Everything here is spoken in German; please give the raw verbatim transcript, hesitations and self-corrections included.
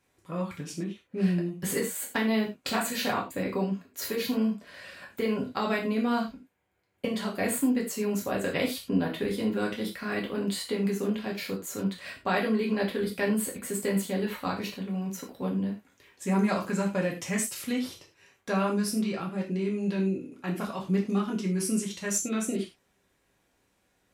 braucht es nicht. Mhm. Es ist eine klassische Abwägung zwischen den Arbeitnehmerinteressen bzw. Rechten natürlich in Wirklichkeit und dem Gesundheitsschutz. Und beidem liegen natürlich ganz existenzielle Fragestellungen zugrunde. Sie haben ja auch gesagt, bei der Testpflicht, da müssen die Arbeitnehmenden einfach auch mitmachen, die müssen sich testen lassen. Ich